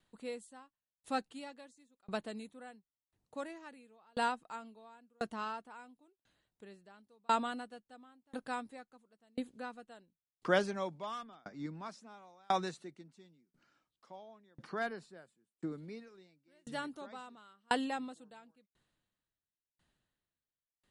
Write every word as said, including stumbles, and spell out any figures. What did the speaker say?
keessaa fakkii agarsiisu qabatanii turan. Koree hariiroo alaaf aangawaan dura taa'aa ta'an kun pirezidaantii Obaamaan hatattamaan tarkaanfii akka fudhataniif gaafatan. President Obama, you must not allow this to continue. Call on your predecessors to immediately engage. President Obama, haalli amma Sudaan